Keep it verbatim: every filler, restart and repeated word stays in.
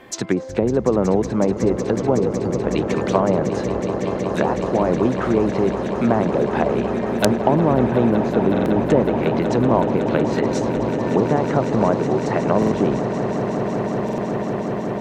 to be scalable and automated as well as company compliant. That's why we created MangoPay, an online payment solution dedicated to marketplaces with our customizable technology.